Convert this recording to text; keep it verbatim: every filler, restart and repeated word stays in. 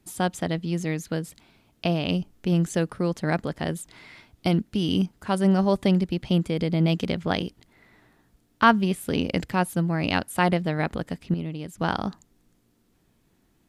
subset of users was A, being so cruel to replicas, and B, causing the whole thing to be painted in a negative light. Obviously, it caused some worry outside of the replica community as well.